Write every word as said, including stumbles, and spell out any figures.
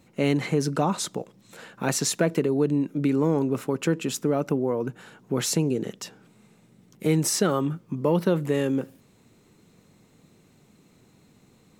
and his gospel. I suspected it wouldn't be long before churches throughout the world were singing it. In some, both of them